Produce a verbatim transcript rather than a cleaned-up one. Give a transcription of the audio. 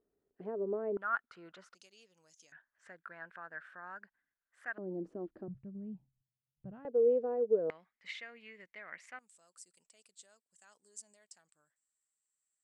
I have a mind not to, just to get even with you, said Grandfather Frog, settling himself comfortably. But I believe I will, to show you that there are some folks who can take a joke without losing their temper.